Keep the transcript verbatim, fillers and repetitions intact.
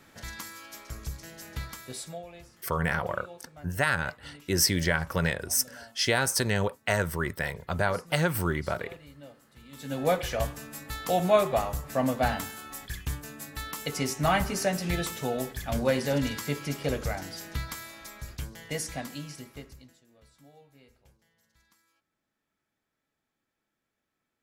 For an hour. That is who Jacqueline is. She has to know everything about everybody. In a workshop or mobile from a van. It is ninety centimeters tall and weighs only fifty kilograms. This can easily fit into a small vehicle.